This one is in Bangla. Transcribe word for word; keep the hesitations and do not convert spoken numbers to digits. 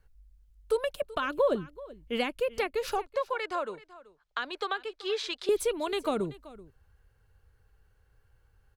তুমি কি পাগল? র‍্যাকেটটাকে শক্ত করে ধরো। আমি তোমাকে কি শিখিয়েছি মনে করো।